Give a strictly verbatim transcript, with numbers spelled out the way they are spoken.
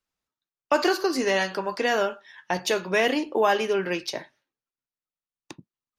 Otros consideran como creador a Chuck Berry o a Little Richard.